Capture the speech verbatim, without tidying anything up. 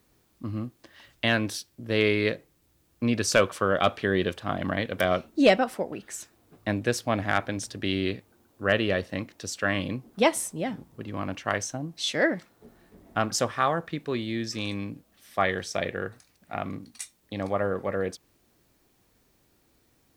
Mm-hmm. And they need to soak for a period of time, right? About Yeah, about four weeks. And this one happens to be ready, I think, to strain. Yes, yeah. Would you want to try some? Sure. Um, so how are people using fire cider? Um, you know, what are what are its